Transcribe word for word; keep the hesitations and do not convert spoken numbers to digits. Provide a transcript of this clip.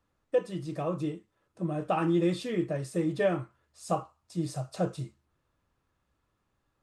一至至九節，同埋但以理書第四章十至十七節。